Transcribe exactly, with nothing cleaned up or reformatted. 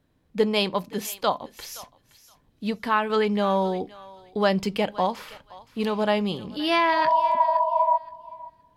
the name of the stops, you can't really know when to get off. You know what I mean? Yeah.